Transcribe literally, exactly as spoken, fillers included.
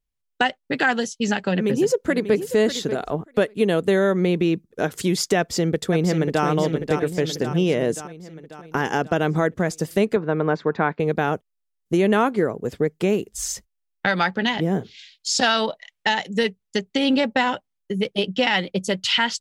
But regardless, he's not going to I mean, prison. He's a pretty I mean, big fish, pretty though. Big, but, you know, there are maybe a few steps in between him and Donald, and a bigger fish than he is. Uh, but I'm hard-pressed to think of them unless we're talking about the inaugural with Rick Gates. Or Mark Burnett. Yeah. So uh, the, the thing about, the, again, it's a test